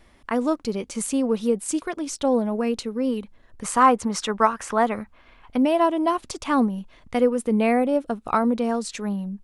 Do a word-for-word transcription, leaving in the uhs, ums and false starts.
I looked at it to see what he had secretly stolen away to read, besides Mister Brock's letter, and made out enough to tell me that it was the narrative of Armadale's dream.